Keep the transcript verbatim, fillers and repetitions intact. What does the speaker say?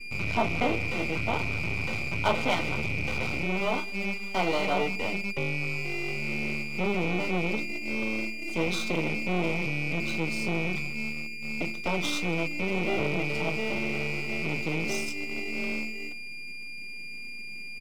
첫째, Oceano, nur Ellerode. Sehr streng mit Frisur, mit Taschenlampen und Tappen, mit Riss.